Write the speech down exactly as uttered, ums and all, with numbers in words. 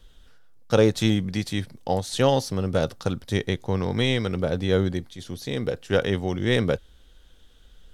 قريتي بديتي en sciences من بعد قلبتي économie من بعد يا eu des petits soucis من بعد tu as évolué من بعد